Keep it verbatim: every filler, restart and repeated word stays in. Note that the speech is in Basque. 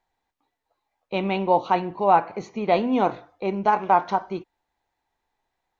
Hemengo jainkoak ez dira inor Endarlatsatik.